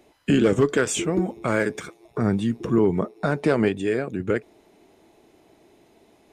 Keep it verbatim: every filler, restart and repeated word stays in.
Il a vocation à être un diplôme intermédiaire du baccalauréat.